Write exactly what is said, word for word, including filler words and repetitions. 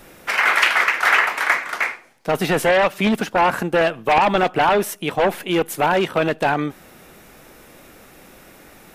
Das ist ein sehr vielversprechender, warmer Applaus. Ich hoffe, ihr zwei könnt dem